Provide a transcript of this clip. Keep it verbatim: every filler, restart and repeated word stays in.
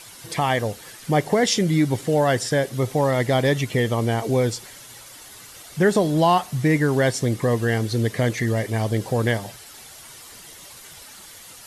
title. My question to you before I set before I got educated on that was, there's a lot bigger wrestling programs in the country right now than Cornell.